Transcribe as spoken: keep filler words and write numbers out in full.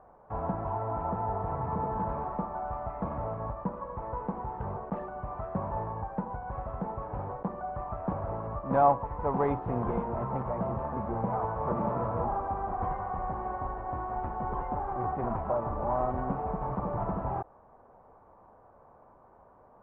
No, it's a racing game. I think I can figure it out pretty good. Just gonna play one.